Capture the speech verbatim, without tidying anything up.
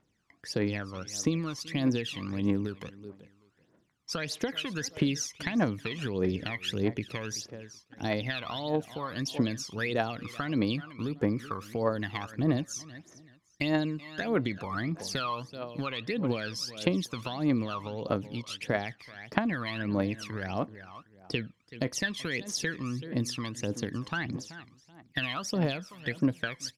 so you have a seamless transition when you loop it. So I structured this piece kind of visually, actually, because I had all four instruments laid out in front of me, looping for four and a half minutes, and that would be boring. So what I did was change the volume level of each track kind of randomly throughout to accentuate certain instruments at certain times. And I also have different effects